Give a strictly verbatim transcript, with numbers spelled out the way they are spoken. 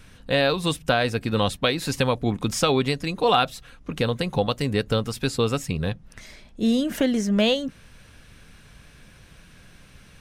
É, os hospitais aqui do nosso país, o sistema público de saúde entra em colapso, porque não tem como atender tantas pessoas assim, né? E, infelizmente,